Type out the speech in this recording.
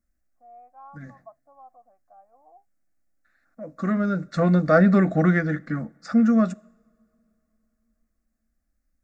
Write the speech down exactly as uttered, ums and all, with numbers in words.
제가 네. 한번 맞춰봐도 될까요? 어, 그러면은 저는 난이도를 고르게 드릴게요. 상중하중